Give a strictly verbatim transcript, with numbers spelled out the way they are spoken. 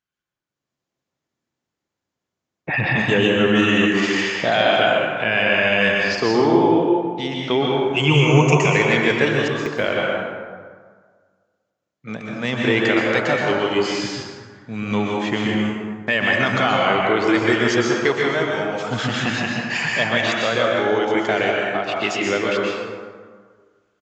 E aí, meu amigo? Cara, é, estou e tô em um ontem, cara, e lembrei até de você, cara. Ne- Lembrei, cara, Pecadores, um novo filme. É, mas não, calma, eu gosto- lembrei de você porque o filme é bom. É uma história boa. Eu falei, cara, eu acho que esse ele vai gostar.